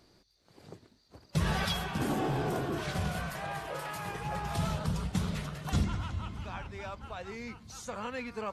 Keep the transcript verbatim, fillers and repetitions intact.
काट दिया पाजी, सराहने की तरह